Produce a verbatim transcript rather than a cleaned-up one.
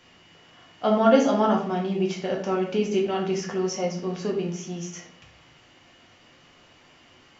A modest amount of money which the authorities did not disclose has also been seized.